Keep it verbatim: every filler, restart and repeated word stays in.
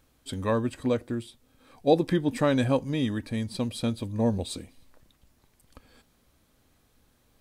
and garbage collectors, all the people trying to help me retain some sense of normalcy.